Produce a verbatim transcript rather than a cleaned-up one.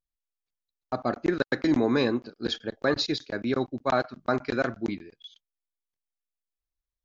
A partir d'aquell moment les freqüències que havia ocupat van quedar buides.